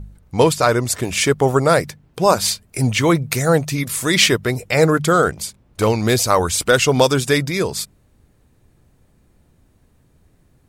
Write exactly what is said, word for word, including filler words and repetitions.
Most items can ship overnight. Plus, enjoy guaranteed free shipping and returns. Don't miss our special Mother's Day deals.